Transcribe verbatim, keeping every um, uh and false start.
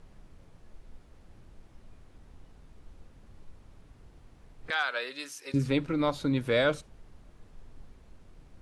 Cara, eles, eles vêm pro nosso universo